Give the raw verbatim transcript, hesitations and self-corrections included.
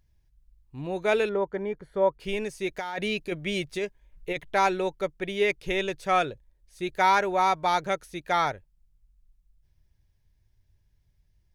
मुगललोकनिक सोखीन सिकारीक बीच एकटा लोकप्रिय खेल छल शिकार वा बाघक सिकार।